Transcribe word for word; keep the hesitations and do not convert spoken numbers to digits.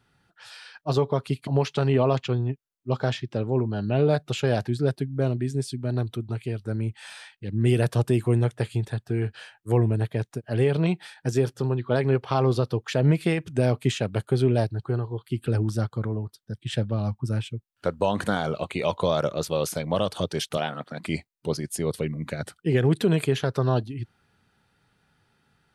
Azok, akik a mostani alacsony lakáshitel volumen mellett a saját üzletükben, a bizniszükben nem tudnak érdemi, mérethatékonynak tekinthető volumeneket elérni, ezért mondjuk a legnagyobb hálózatok semmiképp, de a kisebbek közül lehetnek olyanok, akik lehúzzák a rolót, tehát kisebb vállalkozások. Tehát banknál, aki akar, az valószínűleg maradhat, és találnak neki pozíciót vagy munkát. Igen, úgy tűnik, és hát a nagy